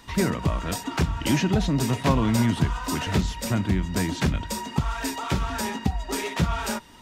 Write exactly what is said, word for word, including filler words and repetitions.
hear about it, you should listen to the following music, which has plenty of bass in it.